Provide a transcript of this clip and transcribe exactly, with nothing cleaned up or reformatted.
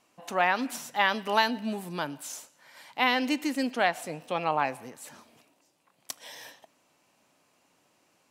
trends and land movements. And it is interesting to analyze this.